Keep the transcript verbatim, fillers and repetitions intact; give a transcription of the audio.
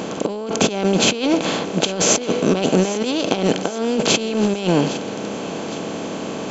O Thiam Chin, Joseph McNally, and Ng Chee Meng.